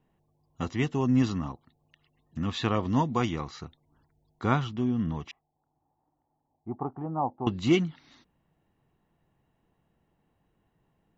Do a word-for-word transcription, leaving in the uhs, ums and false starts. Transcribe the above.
Ответа он не знал, но все равно боялся. Каждую ночь. И проклинал тот день,